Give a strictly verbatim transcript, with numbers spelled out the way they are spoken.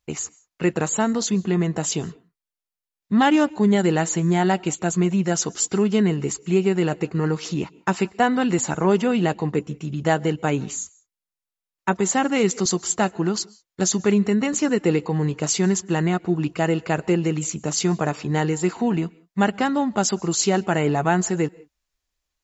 retrasando su implementación. Mario Acuña de la señala que estas medidas obstruyen el despliegue de la tecnología, afectando el desarrollo y la competitividad del país. A pesar de estos obstáculos, la Superintendencia de Telecomunicaciones planea publicar el cartel de licitación para finales de julio, marcando un paso crucial para el avance del